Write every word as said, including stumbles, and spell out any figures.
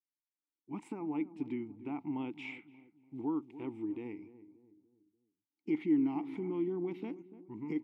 What's that like to do that much work every day? If you're not familiar with it, mm-hmm. it